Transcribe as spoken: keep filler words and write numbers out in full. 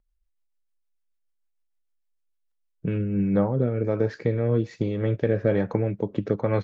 Mm, no, la verdad es que no, y sí me interesaría como un poquito conocer